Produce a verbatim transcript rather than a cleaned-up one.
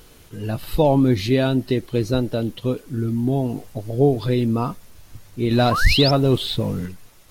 La forme géante est présente entre le mont Roraima et la Sierra do Sol.